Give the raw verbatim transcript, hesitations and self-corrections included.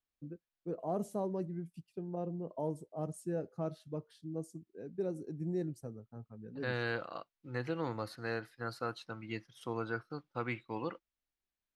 Böyle arsa alma gibi bir fikrin var mı? Al- Arsaya karşı bakışın nasıl? E, Biraz dinleyelim senden kankam ya. Ne Ee, düşünüyorsun? a- neden olmasın, eğer finansal açıdan bir getirisi olacaksa tabii ki olur.